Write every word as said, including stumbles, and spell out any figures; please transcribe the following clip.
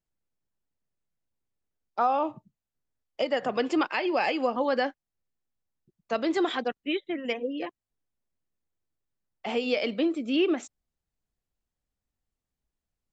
اه. ايه ده؟ طب انت ما ايوه ايوه هو ده. طب انت ما حضرتيش اللي هي، هي البنت دي مس...